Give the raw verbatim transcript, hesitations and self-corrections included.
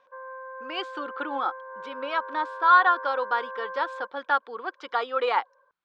में सुरखरू आं जे में अपना सारा कारोबारी कर्जा सफलतापूर्वक चुकाई ओड़ेआ ऐ।